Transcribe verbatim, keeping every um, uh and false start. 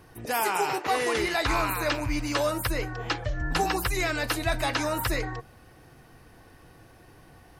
Sikukupakulila yonse mubiri yonse Kumusia na chilaka yonse